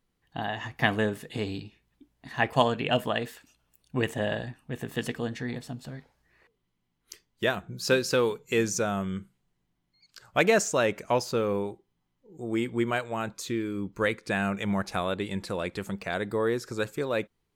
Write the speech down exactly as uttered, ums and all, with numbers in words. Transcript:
uh, kind of live a high quality of life with a with a physical injury of some sort. Yeah. So so is um, I guess like also we we might want to break down immortality into like different categories, because I feel like